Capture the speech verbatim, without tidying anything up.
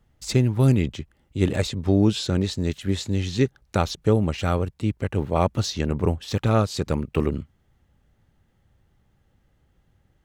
سیٚنۍ وٲنج ییلہِ اَسہِ بوٗز سٲنِس نیچوِس نِش زِ تَس پٮ۪و مشاورتی پٮ۪ٹھٕ واپس یِنہٕ برونہہ سٮ۪ٹھاہ سِتم تُلُن۔